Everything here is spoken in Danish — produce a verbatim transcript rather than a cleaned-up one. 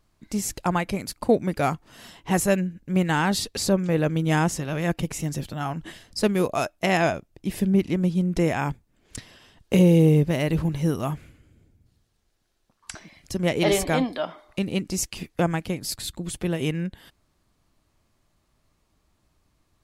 amerikansk komiker, Hasan Minhaj, som, eller Minhaj, eller jeg kan ikke sige hans efternavn, som jo er i familie med hende der, øh, hvad er det, hun hedder? Som jeg elsker. Er det en inder? En indisk-amerikansk skuespillerinde.